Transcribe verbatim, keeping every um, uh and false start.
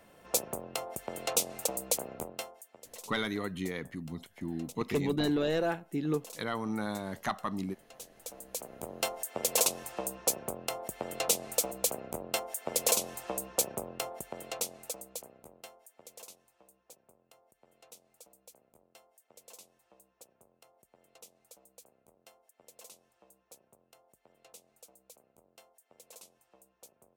Quella di oggi è più, molto più potente. Che modello era? Dillo. Era un uh, K mille.